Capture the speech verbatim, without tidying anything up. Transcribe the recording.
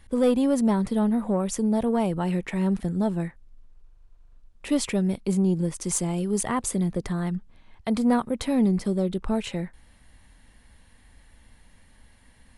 The lady was mounted on her horse and led away by her triumphant lover. Tristram, it is needless to say, was absent at the time, and did not return until their departure.